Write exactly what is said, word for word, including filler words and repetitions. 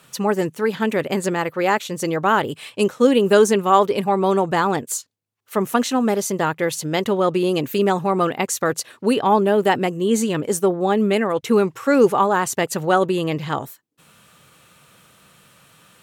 It's more than three hundred enzymatic reactions in your body, including those involved in hormonal balance. From functional medicine doctors to mental well-being and female hormone experts, we all know that magnesium is the one mineral to improve all aspects of well-being and health.